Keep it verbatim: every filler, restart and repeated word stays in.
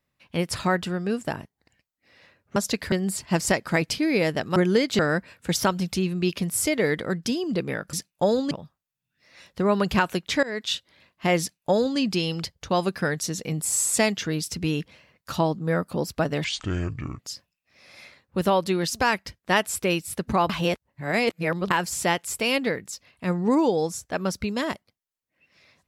And it's hard to remove that. Most Christians have set criteria that religion for something to even be considered or deemed a miracle is only. The Roman Catholic Church has only deemed twelve occurrences in centuries to be called miracles by their standards. With all due respect, that states the problem. All right, here we'll have set standards and rules that must be met.